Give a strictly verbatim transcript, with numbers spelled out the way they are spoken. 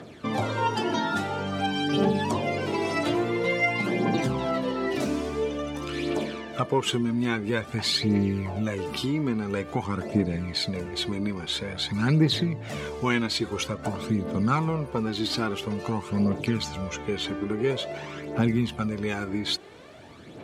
Απόψε με μια διάθεση λαϊκή, με ένα λαϊκό χαρακτήρα η σημερινή μας συνάντηση. Ο ένας ήχος θα ακολουθεί τον άλλον. Πανταζής Τσάρας στο μικρόφωνο και στις μουσικές επιλογές. Αργίνης Παντελιάδης